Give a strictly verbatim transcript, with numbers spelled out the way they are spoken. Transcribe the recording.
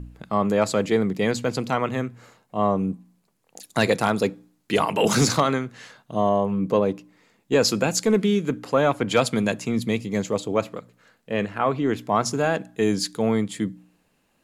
Um, they also had Jalen McDaniels spend some time on him. Um, like at times, like Biyombo was on him. Um, but like, yeah, so that's going to be the playoff adjustment that teams make against Russell Westbrook. And how he responds to that is going to